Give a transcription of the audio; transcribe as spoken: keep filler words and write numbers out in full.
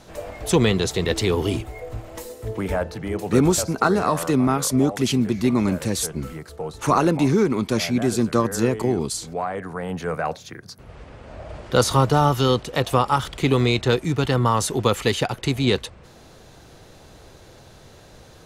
Zumindest in der Theorie. Wir mussten alle auf dem Mars möglichen Bedingungen testen. Vor allem die Höhenunterschiede sind dort sehr groß. Das Radar wird etwa acht Kilometer über der Marsoberfläche aktiviert.